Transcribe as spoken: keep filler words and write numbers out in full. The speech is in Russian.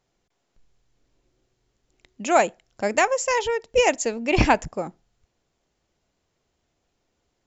джой когда высаживают перцы в грядку